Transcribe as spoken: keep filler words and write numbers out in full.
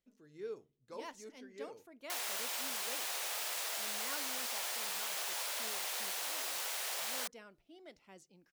For you. Go yes, future you. Yes, and don't forget that if you wait and now you want that same house that's two or two forty, your down payment has increased.